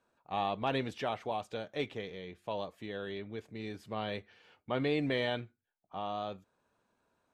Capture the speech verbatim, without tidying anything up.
Uh, my name is Josh Wasta, aka Fallout Fieri, and with me is my my main man, uh,